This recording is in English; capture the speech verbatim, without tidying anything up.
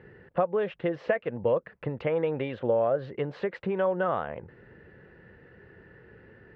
published his second book containing these laws in sixteen oh nine.